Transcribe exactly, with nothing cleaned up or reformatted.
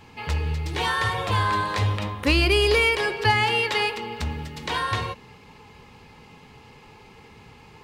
Pretty little baby.